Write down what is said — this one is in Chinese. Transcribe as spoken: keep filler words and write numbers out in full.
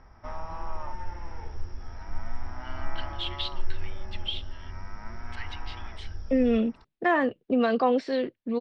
他们随时都可以，就是再进行一次。嗯，那你们公司如